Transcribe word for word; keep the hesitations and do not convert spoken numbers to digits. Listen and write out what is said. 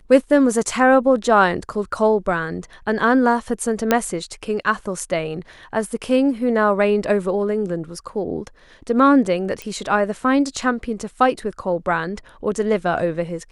With them was a terrible giant called Colbrand, and Anlaf had sent a message to King Athelstane, as the king who now reigned over all England was called, demanding that he should either find a champion to fight with Colbrand or deliver over his